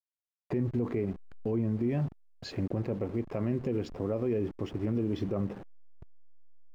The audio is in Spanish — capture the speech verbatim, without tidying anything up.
Templo que, hoy en día, se encuentra perfectamente restaurado y a disposición del visitante.